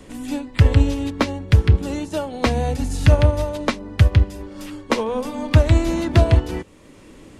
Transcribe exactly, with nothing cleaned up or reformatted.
You're creeping, please don't let it show. Oh,